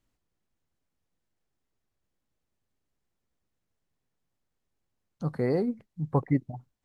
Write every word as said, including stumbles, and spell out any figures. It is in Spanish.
Ok, un poquito.